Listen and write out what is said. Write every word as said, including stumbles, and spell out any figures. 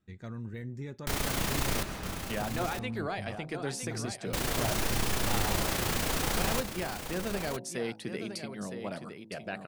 কারণ রেন্ট দিয়ে তো Yeah, no, I think you're right. Yeah, I think no, there's I think sixes right. to it. But, uh, but I would, yeah, the other thing I would say yeah, to the eighteen-year-old, whatever, yeah, back